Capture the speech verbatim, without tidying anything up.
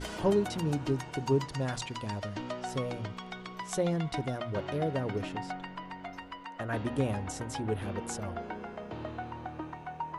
Holy to me did the good master gather, saying, Say unto them whate'er thou wishest. And I began, since he would have it so.